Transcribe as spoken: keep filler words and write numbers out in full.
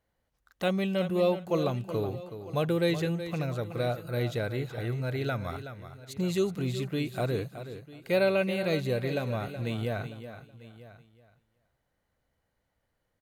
तामिलनाडुआव कल्लामखौ मदुराइजों फोनांजाबग्रा रायजोआरि हायुंआरि लामा स्निजौ ब्रैजिब्रै आरो केरालानि रायजोआरि लामा नैआ